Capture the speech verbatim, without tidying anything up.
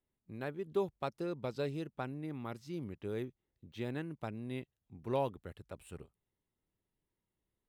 نَوِ دۄہ پتہٕ بظٲہِر پننہِ مرضی مِٹٲوۍ جینَن پننہِ بلاگ پٮ۪ٹھ تبصرٕ۔